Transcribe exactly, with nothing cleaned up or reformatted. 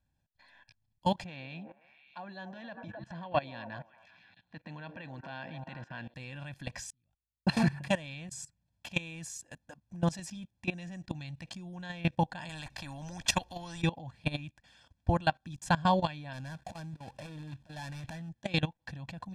Ok, hablando de la pizza hawaiana, te tengo una pregunta interesante, reflexiva. ¿Tú crees que es, eh, no sé si tienes en tu mente que hubo una época en la que hubo mucho odio o hate por la pizza hawaiana cuando el planeta entero creo que ha comido